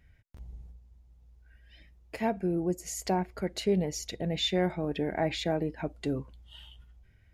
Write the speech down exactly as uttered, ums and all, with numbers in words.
Kaboul was a staff cartoonist and a shareholder at Charlie Hebdo.